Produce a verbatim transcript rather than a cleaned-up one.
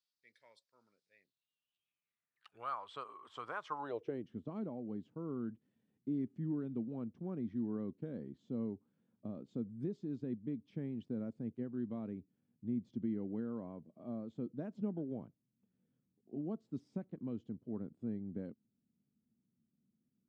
can cause permanent damage. Wow, so so that's a real change, because I'd always heard if you were in the one twenties, you were okay. So, uh, so this is a big change that I think everybody needs to be aware of. Uh, so that's number one. What's the second most important thing that